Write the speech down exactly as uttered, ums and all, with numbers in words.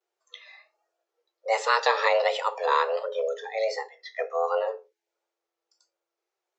Der Vater Heinrich Opladen und die Mutter Elisabeth, geb.